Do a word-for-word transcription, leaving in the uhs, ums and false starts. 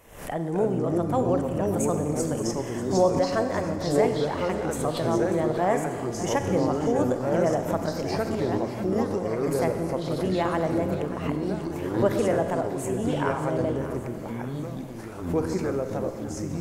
النمو والتطور في الاقتصاد المصري، موضحا أن تزايد حجم الصادرات من الغاز بشكل ملحوظ خلال الفترة الأخيرة له انعكاسات إيجابية على الناتج المحلي. وخلال ترأسه أعمل وخلال ترأسه